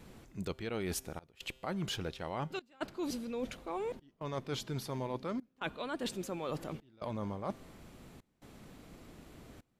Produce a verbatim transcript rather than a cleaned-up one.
Dopiero jest radość. Pani przyleciała? Do dziadków z wnuczką. I ona też tym samolotem? Tak, ona też tym samolotem. Ile ona ma lat?